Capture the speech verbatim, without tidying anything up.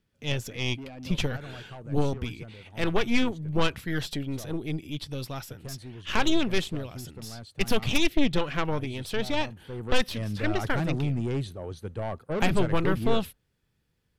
as a yeah, teacher like will be, and what you want for your students so, in, in each of those lessons. How do you envision your lessons? It's okay if you don't have all the answers yet, but it's and, time uh, to start I thinking. The age, though, is the dog. I have a wonderful